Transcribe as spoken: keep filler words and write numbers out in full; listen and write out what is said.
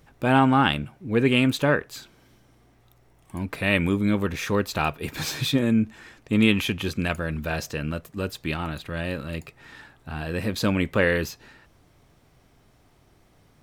BetOnline, where the game starts. Okay, moving over to shortstop, a position the Indians should just never invest in. Let's let's be honest, right? Like uh, they have so many players